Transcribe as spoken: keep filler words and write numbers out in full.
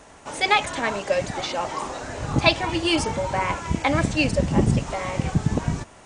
So next time you go to the shops, take a reusable bag and refuse a plastic bag.